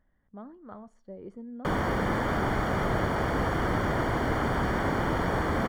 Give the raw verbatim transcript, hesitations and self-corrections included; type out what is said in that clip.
My master is a knight.